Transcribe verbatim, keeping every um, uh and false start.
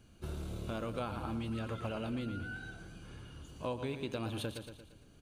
barokah, amin ya rabbal alamin. Oke, kita langsung saja.